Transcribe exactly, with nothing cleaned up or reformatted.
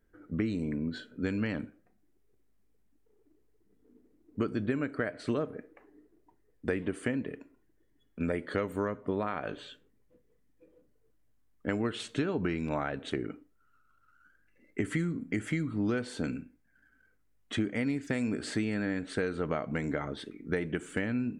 beings than men. But the Democrats love it. They defend it, and they cover up the lies. And we're still being lied to. If you, if you listen to anything that C N N says about Benghazi, they defend